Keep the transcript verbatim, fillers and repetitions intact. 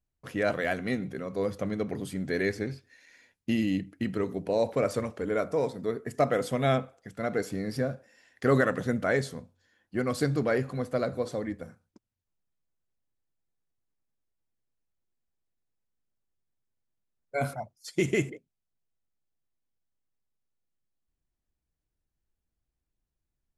tecnología realmente, ¿no? Todos están viendo por sus intereses y, y preocupados por hacernos pelear a todos. Entonces, esta persona que está en la presidencia creo que representa eso. Yo no sé en tu país cómo está la cosa ahorita. Ajá. Sí,